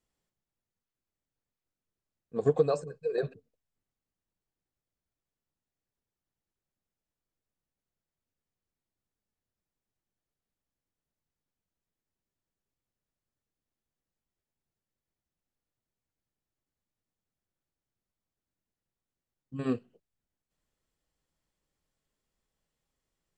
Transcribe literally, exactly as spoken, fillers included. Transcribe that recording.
المفروض كنا اصلا نبتدي من امتى؟ امم